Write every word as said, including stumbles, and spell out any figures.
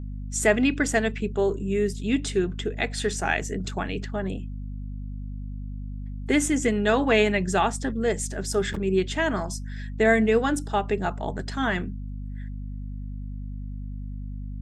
seventy percent of people used YouTube to exercise in twenty twenty. This is in no way an exhaustive list of social media channels. There are new ones popping up all the time.